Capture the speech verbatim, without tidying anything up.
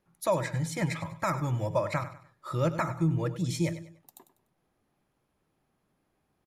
造成现场大规模爆炸和大规模地陷。